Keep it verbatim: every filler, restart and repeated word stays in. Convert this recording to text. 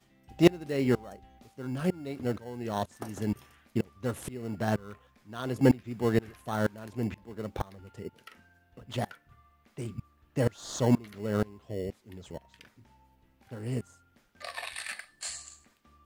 At the end of the day, you're right. If they're nine and eight and they're going the off season, you know, they're feeling better. Not as many people are going to get fired. Not as many people are going to pound on the table. But Jack, they there's so many glaring holes in this roster. There is.